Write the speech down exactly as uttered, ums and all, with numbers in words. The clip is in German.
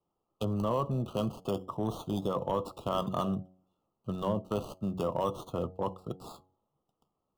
Im Norden grenzt der Großweger Ortskern an, im Nordwesten der Ortsteil Brockwitz.